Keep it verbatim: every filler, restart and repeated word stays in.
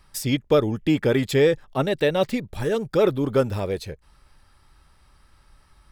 Seat પર ઉલટી કરી છે અને તેનાથી ભયંકર દુર્ગંધ આવે છે.